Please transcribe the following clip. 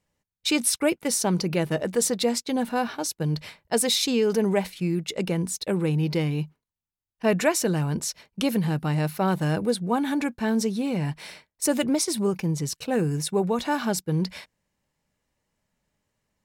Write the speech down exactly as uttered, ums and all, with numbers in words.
She had scraped this sum together at the suggestion of her husband as a shield and refuge against a rainy day. Her dress allowance, given her by her father, was one hundred pounds a year, so that Missus Wilkins's clothes were what her husband